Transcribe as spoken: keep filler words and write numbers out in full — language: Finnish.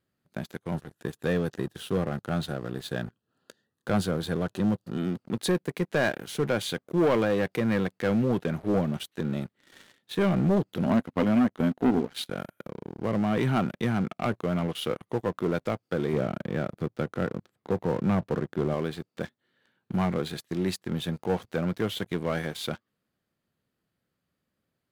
näistä konflikteista eivät liity suoraan kansainväliseen, kansainväliseen lakiin, mutta, mutta se, että ketä sodassa kuolee ja kenelle käy muuten huonosti, niin se on muuttunut aika paljon aikojen kuluessa. Varmaan ihan, ihan aikojen alussa koko kylä tappeli ja, ja tota, koko naapurikylä oli sitten mahdollisesti listimisen kohteena, mutta jossakin vaiheessa